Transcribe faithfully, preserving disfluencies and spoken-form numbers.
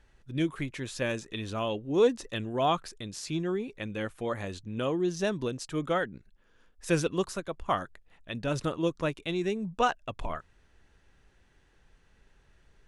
The new creature says it is all woods and rocks and scenery and therefore has no resemblance to a garden. It says it looks like a park and does not look like anything but a park.